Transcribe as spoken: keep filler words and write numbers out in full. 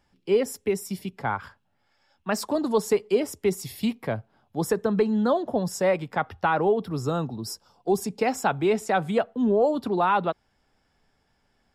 especificar. Mas quando você especifica, você também não consegue captar outros ângulos ou sequer saber se havia um outro lado.